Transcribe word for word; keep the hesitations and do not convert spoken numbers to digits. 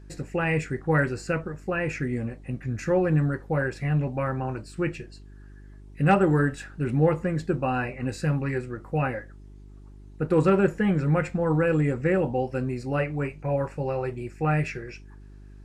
The flash requires a separate flasher unit, and controlling them requires handlebar mounted switches. In other words, there's more things to buy and assembly is required. But those other things are much more readily available than these lightweight, powerful L E D flashers.